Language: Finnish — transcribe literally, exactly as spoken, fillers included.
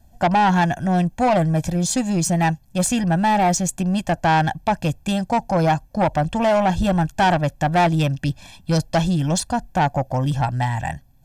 maahan noin puolen metrin syvyisenä ja silmämääräisesti mitataan pakettien kokoja. Kuopan tulee olla hieman tarvetta väljempi, jotta hiillos kattaa koko lihamäärän.